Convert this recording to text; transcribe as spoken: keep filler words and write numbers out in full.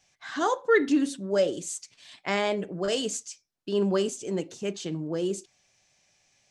help reduce waste, and waste being waste in the kitchen, waste